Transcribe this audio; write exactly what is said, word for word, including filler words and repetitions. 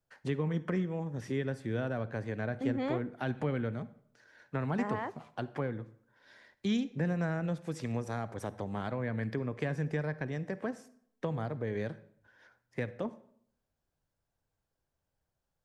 Llegó mi primo, así de la ciudad, a vacacionar aquí al Ujú. pueblo, al pueblo, ¿no? Normalito, Ajá. al pueblo. Y de la nada nos pusimos a, pues, a tomar, obviamente, uno que hace en tierra caliente, pues, tomar, beber, ¿cierto?